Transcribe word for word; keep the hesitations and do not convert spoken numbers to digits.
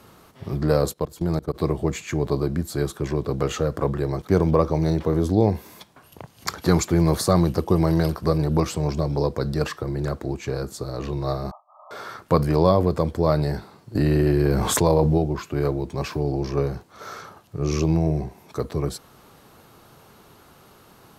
Для спортсмена, который хочет чего-то добиться, я скажу, это большая проблема. Первым браком мне не повезло тем, что именно в самый такой момент, когда мне больше нужна была поддержка, меня, получается, жена подвела в этом плане. И слава богу, что я вот нашел уже жену, которая